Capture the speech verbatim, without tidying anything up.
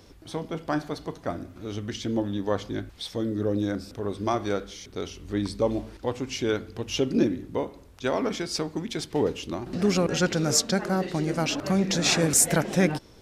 Są też Państwa spotkania, żebyście mogli właśnie w swoim gronie porozmawiać, też wyjść z domu, poczuć się potrzebnymi, bo działalność jest całkowicie społeczna. Dużo rzeczy nas czeka, ponieważ kończy się strategia